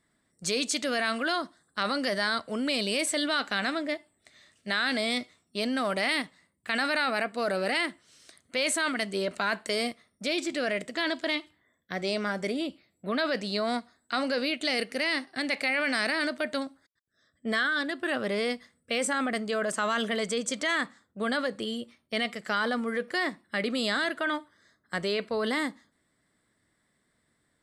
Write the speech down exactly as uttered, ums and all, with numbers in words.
ஜெயிச்சுட்டு வராங்களோ அவங்க தான் உண்மையிலேயே செல்வாக்கானவங்க. நான் என்னோட கணவராக வரப்போகிறவரை பேசாமடந்தையை பார்த்து ஜெயிச்சுட்டு வர இடத்துக்கு அனுப்புகிறேன். அதே மாதிரி குணவதியும் அவங்க வீட்டில் இருக்கிற அந்த கிழவனாரை அனுப்பட்டும். நான் அனுப்புகிறவர் பேசாமடந்தியோட சவால்களை ஜெயிச்சிட்டா குணவதி எனக்கு காலம் முழுக்க அடிமையாக இருக்கணும். அதே போல்